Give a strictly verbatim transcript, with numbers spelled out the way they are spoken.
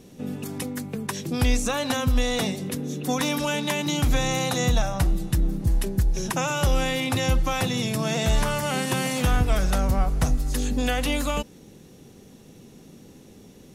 Nisaname Kuli mwene nivelela Awe ine paliwe Nadingo